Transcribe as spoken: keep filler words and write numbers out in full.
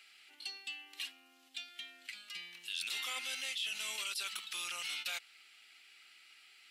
There's no combination of words I could put on them back.